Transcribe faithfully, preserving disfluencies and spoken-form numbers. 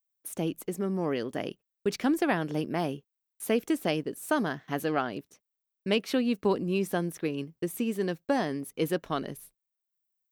States is Memorial Day, which comes around late May. Safe to say that summer has arrived. Make sure you've bought new sunscreen. The season of burns is upon us.